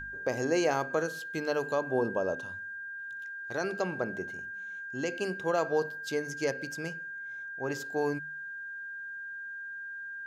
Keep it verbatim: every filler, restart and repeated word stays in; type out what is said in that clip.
पहले यहाँ पर स्पिनरों का बोलबाला था, रन कम बनते थे, लेकिन थोड़ा बहुत चेंज किया पिच में और इसको